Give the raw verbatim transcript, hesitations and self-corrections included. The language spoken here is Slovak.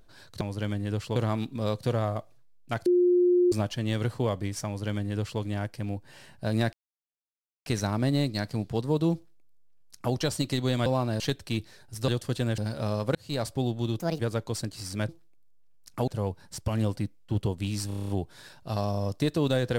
k tomu zrejme nedošlo, ktorá, ktorá na značenie vrchu, aby samozrejme nedošlo k nejakému nejakej zámene, k nejakému podvodu. A účastník, keď bude mať volané všetky zdať odfotené vrchy a spolu budú tvoriť viac ako osem tisíc metrov, autorov splnil tý, túto výzvu. Uh, tieto údaje treba